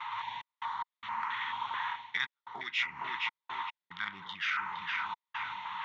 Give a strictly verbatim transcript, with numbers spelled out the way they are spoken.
Это очень-очень, когда летишь, летишь.